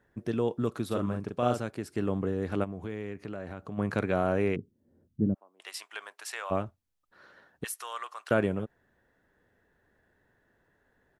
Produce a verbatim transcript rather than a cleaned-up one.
lo, lo que usualmente pasa, que es que el hombre deja a la mujer, que la deja como encargada de, de la familia y simplemente se va. Es todo lo contrario, ¿no?